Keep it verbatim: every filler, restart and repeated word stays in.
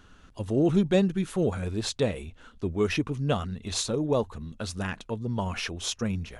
Of all who bend before her this day, the worship of none is so welcome as that of the martial stranger.